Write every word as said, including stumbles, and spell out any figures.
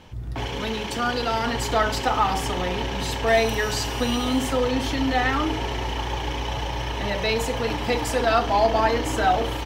When you turn it on, it starts to oscillate. You spray your cleaning solution down, and it basically picks it up all by itself.